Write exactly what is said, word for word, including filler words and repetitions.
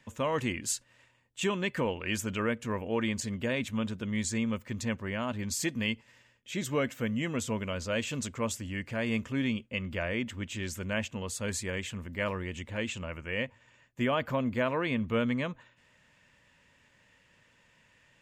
authorities. Jill Nichol is the Director of Audience Engagement at the Museum of Contemporary Art in Sydney. She's worked for numerous organisations across the U K, including Engage, which is the National Association for Gallery Education over there, the Icon Gallery in Birmingham,